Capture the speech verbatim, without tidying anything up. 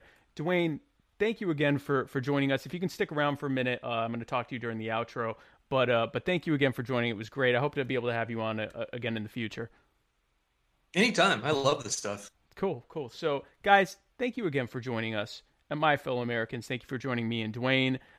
Dwayne, thank you again for, for joining us. If you can stick around for a minute, uh, I'm going to talk to you during the outro. But uh, but thank you again for joining. It was great. I hope to be able to have you on uh, again in the future. Anytime. I love this stuff. Cool, cool. So, guys, thank you again for joining us. And my fellow Americans, thank you for joining me and Dwayne.